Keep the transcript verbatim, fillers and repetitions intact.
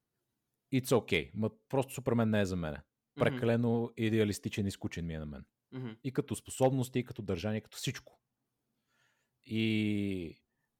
it's okay, ма просто Супермен не е за мене. Прекалено mm-hmm. идеалистичен и скучен ми е на мен. Mm-hmm. И като способности, и като държание, като всичко. И